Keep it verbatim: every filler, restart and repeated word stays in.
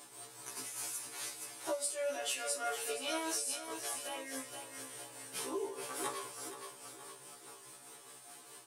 Poster that shows how everything is. There. Ooh.